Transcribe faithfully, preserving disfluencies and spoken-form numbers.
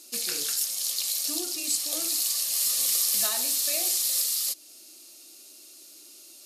Two teaspoons garlic paste,